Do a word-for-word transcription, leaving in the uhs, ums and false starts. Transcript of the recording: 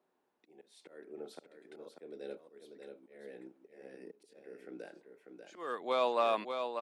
you know, start Uno Santo Welcome, and then of course, and then of Marin, uh, et cetera. From then, from then. Sure. Well, um, well.